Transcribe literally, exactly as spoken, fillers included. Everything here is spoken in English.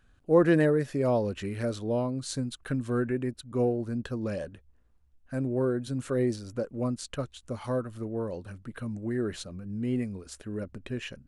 Ordinary theology has long since converted its gold into lead, and words and phrases that once touched the heart of the world have become wearisome and meaningless through repetition.